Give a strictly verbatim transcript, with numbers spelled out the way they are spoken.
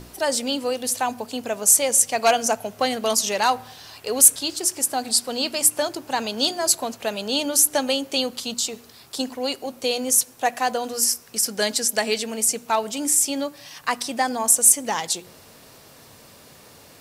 Atrás de mim, vou ilustrar um pouquinho para vocês, que agora nos acompanham no Balanço Geral, os kits que estão aqui disponíveis, tanto para meninas quanto para meninos. Também tem o kit que inclui o tênis para cada um dos estudantes da rede municipal de ensino aqui da nossa cidade.